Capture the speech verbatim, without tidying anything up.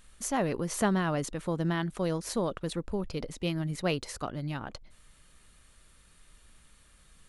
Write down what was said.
So it was some hours before the man Foyle sought was reported as being on his way to Scotland Yard.